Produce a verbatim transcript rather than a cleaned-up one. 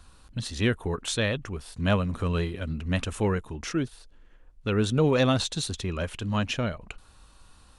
Missus Eyrecourt said, with melancholy and metaphorical truth, "There is no elasticity left in my child."